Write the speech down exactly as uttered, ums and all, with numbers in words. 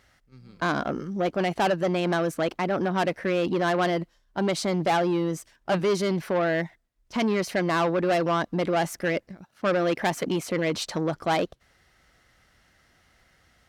Mm-hmm. Um, like when I thought of the name, I was like, I don't know how to create, you know, I wanted a mission, values, a vision for ten years from now. What do I want Midwest Grit, formerly CrossFit Eastern Ridge, to look like?